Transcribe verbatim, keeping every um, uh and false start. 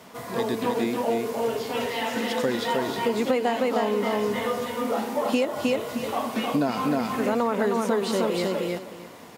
They did the beat, beat. It's crazy, crazy. Did you play that, play that um, here, here? Nah, nah. Because I know I heard some shaky.